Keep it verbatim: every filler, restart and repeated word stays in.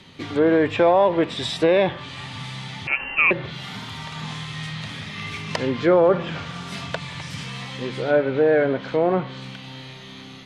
Voodoo Child, which is there. And George is over there in the corner.